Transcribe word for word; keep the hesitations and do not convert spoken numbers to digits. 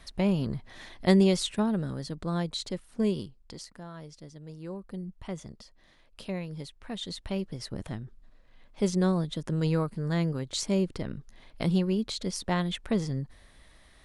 Spain, and the astronomer was obliged to flee, disguised as a Majorcan peasant, carrying his precious papers with him. His knowledge of the Majorcan language saved him, and he reached a Spanish prison